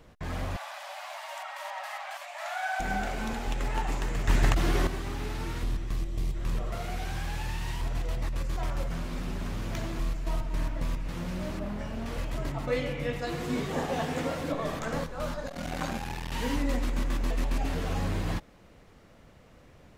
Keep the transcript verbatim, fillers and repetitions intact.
Apa yang sakit?